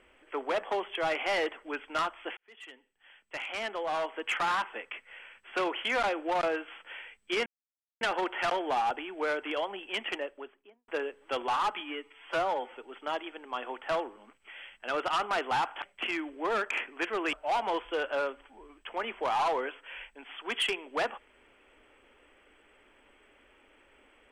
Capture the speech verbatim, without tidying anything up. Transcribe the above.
the web hoster I had was not sufficient to handle all of the traffic. So here I was in a hotel lobby where the only internet was in the, the lobby itself. It was not even in my hotel room. And I was on my laptop to work literally almost a, a twenty-four hours and switching web